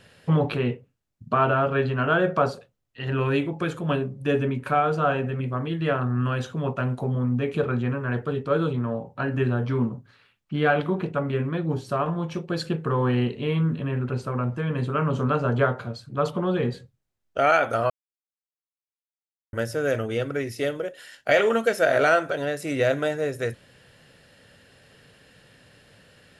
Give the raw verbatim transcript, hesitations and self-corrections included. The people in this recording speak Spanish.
como que para rellenar arepas, eh, lo digo pues como el- desde mi casa, desde mi familia, no es como tan común de que rellenen arepas y todo eso, sino al desayuno. Y algo que también me gustaba mucho pues que probé en, en el restaurante venezolano son las hallacas. ¿Las conoces? Ah, no, meses de noviembre, diciembre. Hay algunos que se adelantan, es decir, ya el mes de, de